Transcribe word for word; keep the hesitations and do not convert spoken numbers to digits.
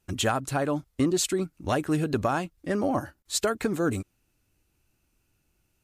Job title, industry, likelihood to buy, and more. Start converting.